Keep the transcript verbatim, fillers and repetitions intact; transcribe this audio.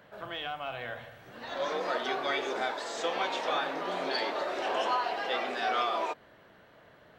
For me, I'm out of here. Oh, are you going to have so much fun tonight taking that off?